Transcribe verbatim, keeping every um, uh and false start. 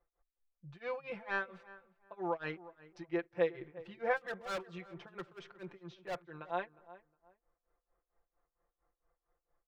Do we have a right to get paid? If you have your Bibles, you can turn to First Corinthians chapter nine.